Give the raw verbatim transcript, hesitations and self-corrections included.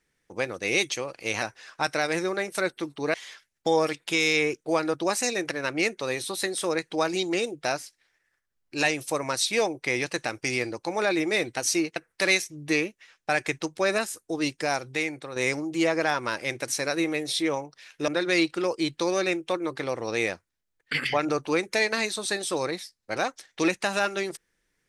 Bueno, de hecho, es a, a través de una infraestructura, porque cuando tú haces el entrenamiento de esos sensores, tú alimentas la información que ellos te están pidiendo. ¿Cómo la alimentas? Sí, tres D para que tú puedas ubicar dentro de un diagrama en tercera dimensión la onda del vehículo y todo el entorno que lo rodea. Cuando tú entrenas esos sensores, ¿verdad? Tú le estás dando información